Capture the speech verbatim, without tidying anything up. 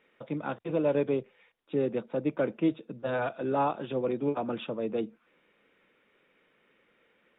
مستقیم اغیزه لري چې د اقتصادي کړکېچ د لا ژورېدو لامل شوی دی.